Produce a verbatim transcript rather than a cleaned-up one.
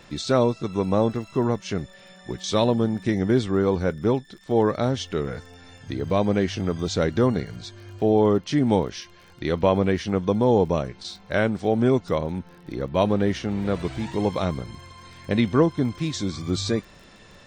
south of the Mount of Corruption, which Solomon king of Israel had built for Ashtoreth, the abomination of the Sidonians, for Chemosh, the abomination of the Moabites, and for Milcom, the abomination of the people of Ammon. And he broke in pieces the sacred